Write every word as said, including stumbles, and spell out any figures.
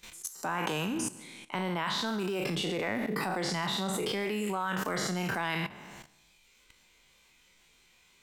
spy games, and a national media contributor who covers national security, law enforcement, and crime.